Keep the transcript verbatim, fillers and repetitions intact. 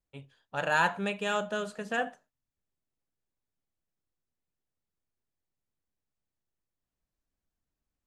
और रात में क्या होता है उसके साथ?